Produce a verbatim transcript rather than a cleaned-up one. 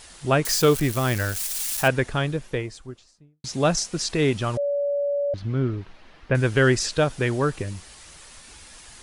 like Sophie Viner, had the kind of face which seems less the stage on which mood than the very stuff they work in.